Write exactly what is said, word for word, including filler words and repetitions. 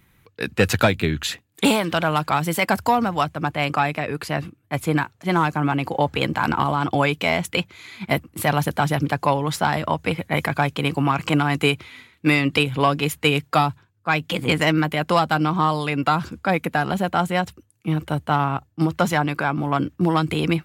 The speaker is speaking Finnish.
teet sä kaiken yksin? En todellakaan. Siis ekat kolme vuotta mä tein kaiken yksin, että et siinä, siinä aikana mä niinku opin tämän alan oikeasti. Että sellaiset asiat, mitä koulussa ei opi, eikä kaikki niinku markkinointi, myynti, logistiikka, kaikki siis en mä tiedä, tuotannonhallinta, kaikki tällaiset asiat. Ja tota, mutta tosiaan nykyään mulla on, mulla on tiimi